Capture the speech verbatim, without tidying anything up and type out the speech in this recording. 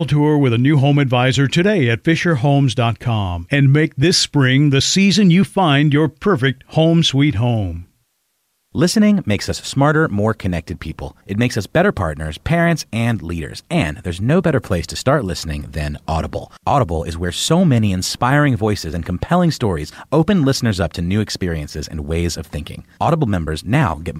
Tour with a new home advisor today at Fisher Homes dot com and make this spring the season you find your perfect home sweet home. Listening makes us smarter, more connected people. It makes us better partners, parents, and leaders. And there's no better place to start listening than Audible. Audible is where so many inspiring voices and compelling stories open listeners up to new experiences and ways of thinking. Audible members now get